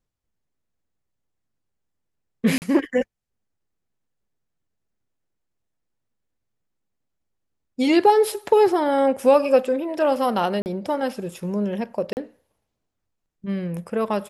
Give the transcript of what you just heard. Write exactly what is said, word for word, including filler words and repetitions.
일반 슈퍼에서는 구하기가 좀 힘들어서 나는 인터넷으로 주문을 했거든. 음, 그래가지고